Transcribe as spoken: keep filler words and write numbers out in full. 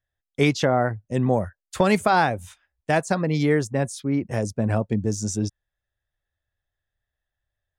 H R, and more. twenty-five. That's how many years NetSuite has been helping businesses.